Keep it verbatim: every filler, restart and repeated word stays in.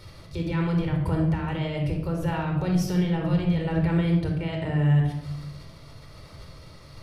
chiediamo di raccontare che cosa, quali sono i lavori di allargamento che eh,